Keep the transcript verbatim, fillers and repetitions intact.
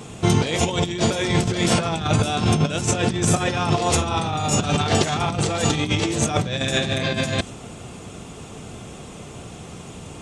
bem bonita e enfeitada, dança de saia rodada na casa de Isabel.